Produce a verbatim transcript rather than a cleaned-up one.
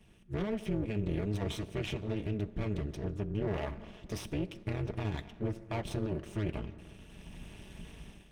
Very few Indians are sufficiently independent of the Bureau to speak and act with absolute freedom.